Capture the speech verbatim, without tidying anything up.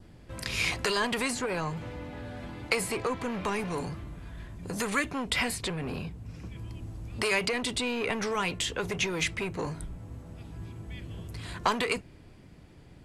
The land of Israel is the open Bible, the written testimony, the identity and right of the Jewish people. Under it